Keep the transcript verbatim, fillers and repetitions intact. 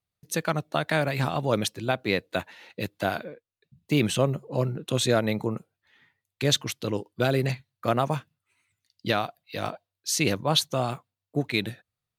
se kannattaa käydä ihan avoimesti läpi, että, että Teams on, on tosiaan niin kuin keskusteluväline, kanava, ja, ja siihen vastaa kukin